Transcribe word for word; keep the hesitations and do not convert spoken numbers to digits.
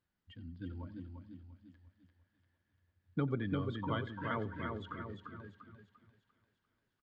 Nobody knows quite how.